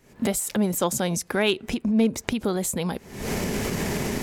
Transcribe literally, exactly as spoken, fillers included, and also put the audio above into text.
This, I mean, this all sounds great. Pe- maybe people listening might